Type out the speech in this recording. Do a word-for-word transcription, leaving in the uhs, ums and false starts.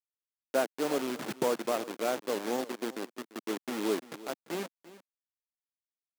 da Câmara Municipal de Barra do Garça ao longo do exercício de dois mil e oito. Assim,